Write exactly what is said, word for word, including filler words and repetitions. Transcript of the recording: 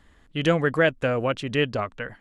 You don't regret, though, what you did, Doctor?